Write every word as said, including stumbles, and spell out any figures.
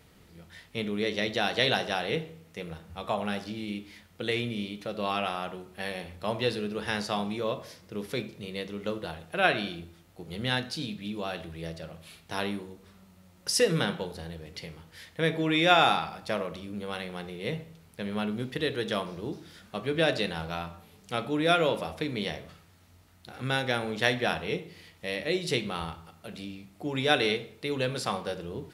အင်ဒိုတွေကရိုက်ကြရိုက်လာကြတယ်တင်မလားအကောင်လိုက်ကြီးပလိန်ကြီးထွက်သွားတာတို့အဲခေါင်းပြက်ဆိုလို့သူတို့ဟန်ဆောင်ပြီးတော့သူတို့ fake နေနေသူတို့လောက်တာတယ်အဲ့ဒါတွေကိုများများကြည့်ပြီးသွားတဲ့လူတွေကကြတော့ဒါတွေကိုအစစ်အမှန်ပုံစံနဲ့ပဲထင်ပါဒါပေမဲ့ကိုရီးယားကြတော့ဒီမြန်မာနိုင်ငံမှာနေတယ်မြန်မာလူမျိုးဖြစ်တဲ့အတွက်ကြောင့်မလို့ပြောပြကျင်တာကကိုရီးယားတော့ fake မရိုက်ဘူးအမှန်ကန်ကိုရိုက်ပြတယ်အဲအဲ့ဒီအချိန်မှာဒီကိုရီးယားလည်းတရုတ်လည်းမဆောင်တတ်သလို